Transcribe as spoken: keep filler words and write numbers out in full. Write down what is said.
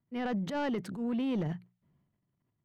يا رجال تقولي له